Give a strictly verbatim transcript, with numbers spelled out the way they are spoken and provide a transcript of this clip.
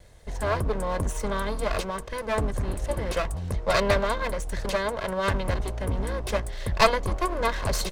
الحديث بالمواد الصناعية المعتادة مثل الفيلر، وإنما على استخدام أنواع من الفيتامينات التي تمنح الشفاء